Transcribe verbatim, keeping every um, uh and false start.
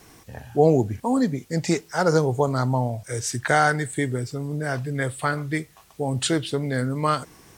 One will be. Only be. Until other than before now, Sika, any favors, some ne ade ne fund one trips, some ne ma